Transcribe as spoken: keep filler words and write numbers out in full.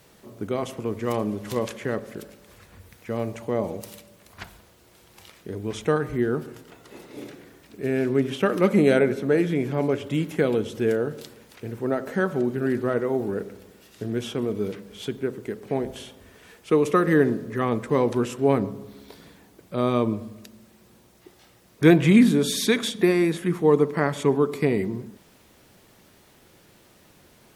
The Gospel of John, the twelfth chapter, John twelve. And we'll start here. And when you start looking at it, it's amazing how much detail is there. And if we're not careful, we can read right over it and miss some of the significant points. So we'll start here in John twelve, verse one. Um, then Jesus, six days before the Passover came,